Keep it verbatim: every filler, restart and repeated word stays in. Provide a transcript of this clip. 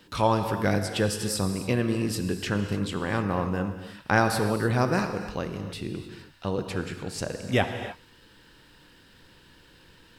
calling for God's justice on the enemies and to turn things around on them. I also wonder how that would play into a liturgical setting. Yeah.